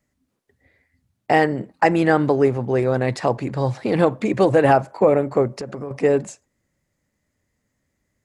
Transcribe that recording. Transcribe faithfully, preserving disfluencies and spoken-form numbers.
And I mean, unbelievably, when I tell people, you know, people that have quote unquote typical kids,